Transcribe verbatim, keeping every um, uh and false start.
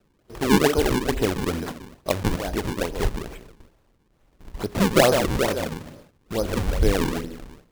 political implications of the active legislation. The two thousand seven was a very